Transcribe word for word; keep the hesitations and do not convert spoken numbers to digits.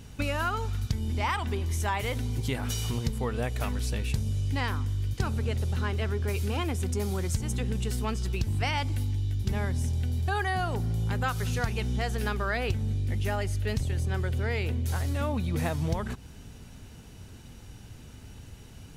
Romeo? Dad'll be excited. Yeah, I'm looking forward to that conversation. Now, don't forget that behind every great man is a dim-witted sister who just wants to be fed. Nurse. Who knew? I thought for sure I'd get peasant number eight, or jolly spinstress number three. I know you have more